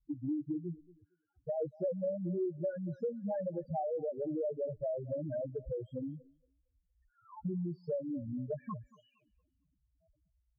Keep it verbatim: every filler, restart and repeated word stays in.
by someone who's done some kind of a title that really identifies them as the person who is saying the house.